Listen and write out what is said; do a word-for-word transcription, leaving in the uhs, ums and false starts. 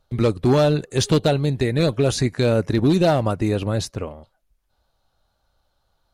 Blockdual es totalmente neoclásica, atribuida a Matías Maestro.